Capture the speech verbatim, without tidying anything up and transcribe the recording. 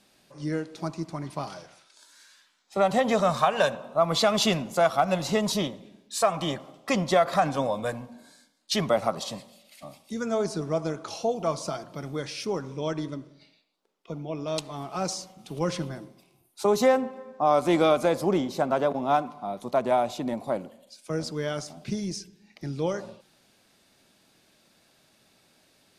year twenty twenty-five. 虽然天气很寒冷，让我们相信，在寒冷的天气，上帝更加看重我们敬拜他的心。Even though it's rather cold outside, but we're sure the Lord even put more love on us to worship Him. 首先啊，这个在主里向大家问安啊，祝大家新年快乐。First, we ask peace in Lord.